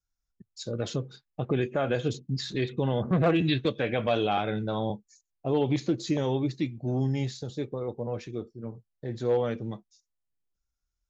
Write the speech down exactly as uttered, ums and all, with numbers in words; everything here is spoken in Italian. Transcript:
Cioè, adesso a quell'età adesso s- escono vanno in discoteca a ballare. andavamo- Avevo visto il cinema, avevo visto i Goonies, non so se lo conosci quel film, è giovane, ho detto, ma